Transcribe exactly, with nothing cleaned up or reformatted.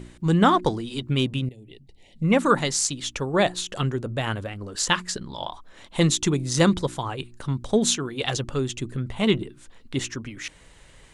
Monopoly, it may be noted, never has ceased to rest under the ban of Anglo-Saxon law, hence to exemplify compulsory as opposed to competitive distribution.